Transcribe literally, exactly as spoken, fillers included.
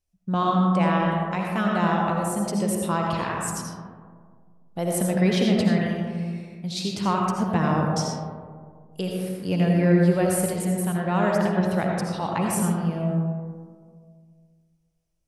Mom, Dad, I found out, I listened to this podcast by this immigration attorney, and she talked about if, you know, your U S citizen son or daughter is ever threatened to call ICE on you,